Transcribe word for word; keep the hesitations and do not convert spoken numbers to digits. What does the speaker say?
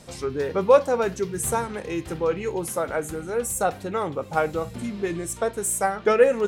شده و با توجه به سهم اعتباری استان از نظر ثبت نام و پرداختی به نسبت سهم دارای